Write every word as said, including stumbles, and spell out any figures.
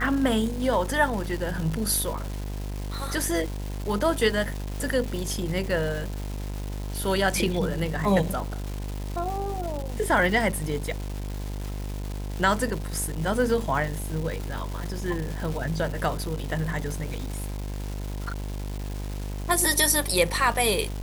他没有，这让我觉得很不爽。就是我都觉得这个比起那个说要亲我的那个还更糟糕。哦，至少人家还直接讲。然后这个不是，你知道这就是华人思维，你知道吗？就是很婉转的告诉你，但是他就是那个意思。但是就是也怕被